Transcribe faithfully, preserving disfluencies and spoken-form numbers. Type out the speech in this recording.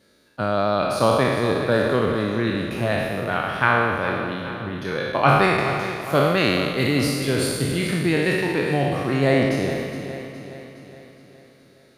Uh, so I think that they've got to be really careful about how they re redo it. But I think for me, it is just if you can be a little bit more creative